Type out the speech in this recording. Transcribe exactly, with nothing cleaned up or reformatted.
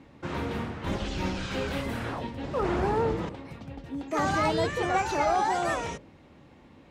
いたずらの気持ちを